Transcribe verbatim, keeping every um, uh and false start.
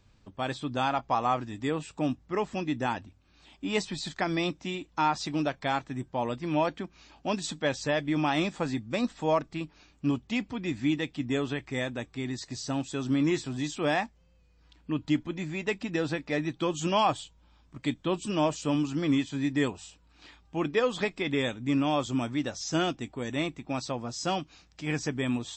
para estudar a Palavra de Deus com profundidade, e especificamente a segunda carta de Paulo a Timóteo, onde se percebe uma ênfase bem forte no tipo de vida que Deus requer daqueles que são seus ministros, isso é, no tipo de vida que Deus requer de todos nós, porque todos nós somos ministros de Deus. Por Deus requerer de nós uma vida santa e coerente com a salvação que recebemos